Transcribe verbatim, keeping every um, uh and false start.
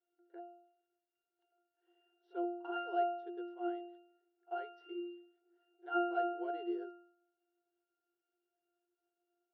So I like to define I T not by what it is,